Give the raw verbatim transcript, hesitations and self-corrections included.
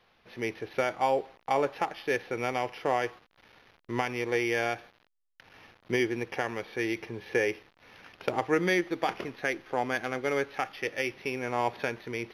to me to set. I'll I'll attach this and then I'll try manually uh, moving the camera so you can see. So I've removed the backing tape from it and I'm going to attach it eighteen and a half centimeters